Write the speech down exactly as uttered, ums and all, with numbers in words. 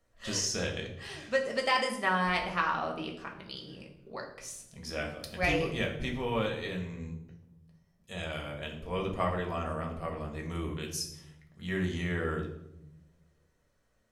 Just say. But but that is not how the economy works. Exactly. Right. People, yeah. People in uh, and below the poverty line or around the poverty line, they move. It's year to year.